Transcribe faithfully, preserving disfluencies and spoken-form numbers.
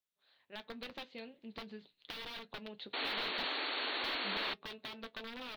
la conversación. Entonces te agradezco mucho que me vayas contando cómo va